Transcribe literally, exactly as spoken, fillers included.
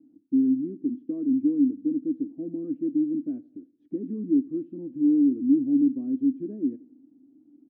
where you can start enjoying the benefits of homeownership even faster. Schedule your personal tour with a new home advisor today.